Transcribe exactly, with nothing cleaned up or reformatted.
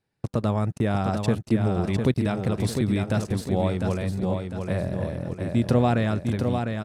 davanti a davanti certi a muri, certi poi ti dà anche la possibilità, se vuoi, volendo, eh, eh, di trovare altri, di trovare